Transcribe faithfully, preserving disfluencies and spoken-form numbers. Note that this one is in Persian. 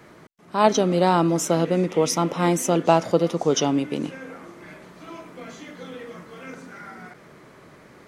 هر جا میرم مصاحبه میپرسم پنج سال بعد خودتو کجا میبینی؟